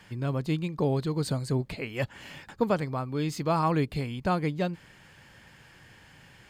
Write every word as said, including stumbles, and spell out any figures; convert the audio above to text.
啦，或者已經過咗個上訴期啊，咁法庭還會是否考慮其他嘅因